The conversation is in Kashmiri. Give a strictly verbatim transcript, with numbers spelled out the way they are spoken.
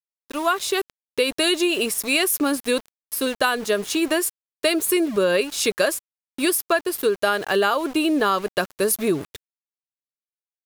ترٛواہ شتھ تیتأجی عیسوی یس منٛز دِیُت سلطان جمشیدس تٔمۍ سٕنٛدۍ بٲے شکست یُس پتہٕ سلطان علاؤالدین ناوٕ تختس بیوٗٹھ۔